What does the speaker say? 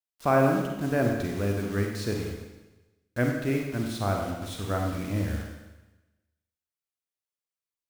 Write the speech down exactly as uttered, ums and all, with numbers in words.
Silent and empty lay the great city, empty and silent the surrounding air.